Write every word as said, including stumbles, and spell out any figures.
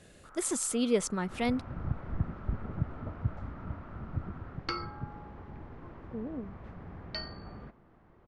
This is serious, my friend. Ooh.